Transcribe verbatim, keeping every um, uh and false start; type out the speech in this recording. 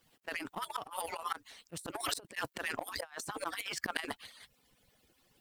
teatterin ala-aulaan, josta nuorisoteatterin ohjaaja Sanna Heiskanen